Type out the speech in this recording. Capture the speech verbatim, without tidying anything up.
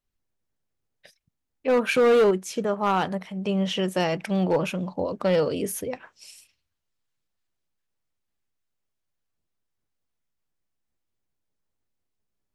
要说有趣的话，那肯定是在中国生活更有意思呀。